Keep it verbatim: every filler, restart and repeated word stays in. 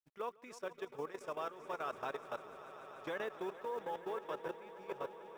ઇક્લોકથી સજ્જ ઘોડેસવારો પર આધારિત હતું, જેણે તુર્કો-મોંગોલ પદ્ધતિથી